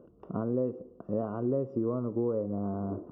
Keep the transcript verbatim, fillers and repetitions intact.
unless ya unless you want to go and uh